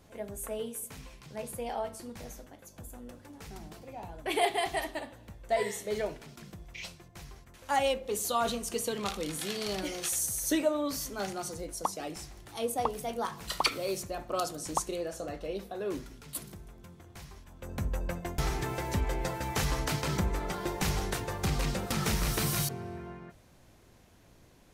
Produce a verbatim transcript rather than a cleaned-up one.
pra vocês. Vai ser ótimo ter a sua participação no meu canal. Ah, obrigada. Então é isso, beijão. Aê, pessoal, a gente esqueceu de uma coisinha. Siga-nos nas nossas redes sociais. É isso aí, segue lá. E é isso, até a próxima. Se inscreva, dá seu like aí. Falou!